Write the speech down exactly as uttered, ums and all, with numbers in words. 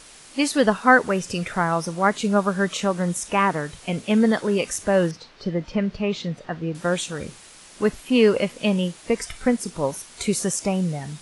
These were the heart-wasting trials of watching over her children scattered and imminently exposed to the temptations of the adversary, with few, if any, fixed principles to sustain them.